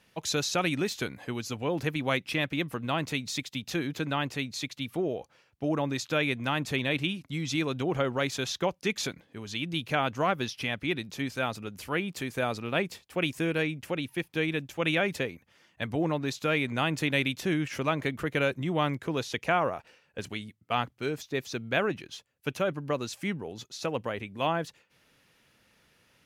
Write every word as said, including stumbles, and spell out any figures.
Boxer Sonny Liston, who was the world heavyweight champion from nineteen sixty-two to nineteen sixty-four. Born on this day in nineteen eighty, New Zealand auto racer Scott Dixon, who was the IndyCar Drivers' Champion in two thousand three, two thousand eight, twenty thirteen, twenty fifteen and twenty eighteen. And born on this day in nineteen eighty-two, Sri Lankan cricketer Nuwan Kulasekaara, as we mark births, deaths and marriages for Tobin Brothers Funerals, celebrating lives.